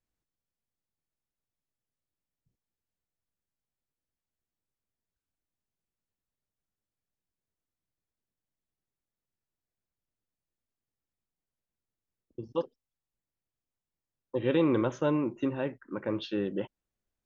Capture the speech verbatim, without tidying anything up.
بالظبط. غير ان مثلا تين هاج ما كانش بيحب